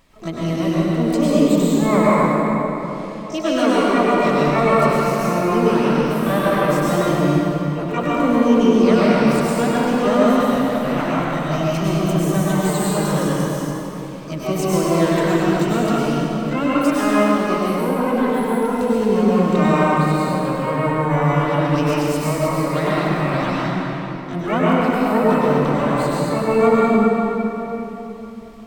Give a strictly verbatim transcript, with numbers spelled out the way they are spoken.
But Eva continues to grow. Even though Republican politics are limiting federal spending, Republican-leaning areas slightly benefit from maintaining essential services. In fiscal year twenty twenty, Congress allocated four hundred forty-three million dollars for the Waste Disposal Grant Program and one point four billion dollars for